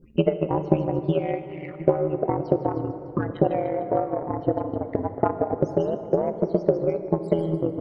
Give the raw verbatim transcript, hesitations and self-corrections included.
either through answers right here, or we've answered them on Twitter, or we'll answer them during the proper episode, or if it's just a weird question